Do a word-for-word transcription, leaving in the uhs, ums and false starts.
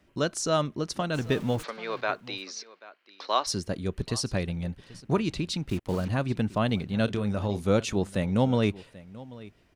Let's um let's find out a bit more from you about these classes that you're participating in. What are you teaching people, and how have you been finding it? You know, doing the whole virtual thing. Normally,